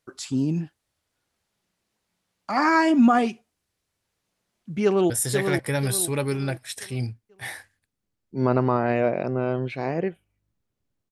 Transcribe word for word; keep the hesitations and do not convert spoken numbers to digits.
fourteen, I might be a little بس a little شكلك كده a مش little صورة بيقول انك مش تخين. ما انا مع انا مش عارف